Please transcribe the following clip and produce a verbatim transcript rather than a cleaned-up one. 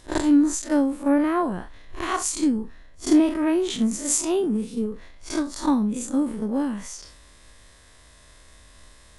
I must go for an hour, perhaps two, to make arrangements for staying with you till Tom is over the worst.